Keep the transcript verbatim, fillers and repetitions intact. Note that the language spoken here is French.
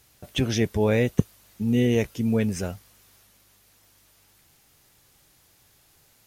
Dramaturge et poète, né à Kimwenza.